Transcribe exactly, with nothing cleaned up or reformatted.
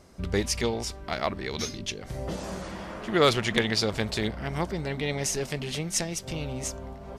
debate skills, I ought to be able to beat you. Do you realize what you're getting yourself into? I'm hoping that I'm getting myself into king-size panties.